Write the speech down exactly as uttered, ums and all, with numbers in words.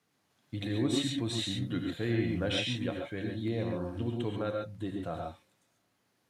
Il est aussi possible de créer une machine virtuelle liée à un automate d'état.